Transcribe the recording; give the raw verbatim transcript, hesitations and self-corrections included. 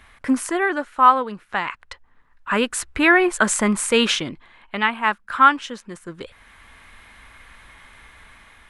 Consider the following fact. I experience a sensation and I have consciousness of it.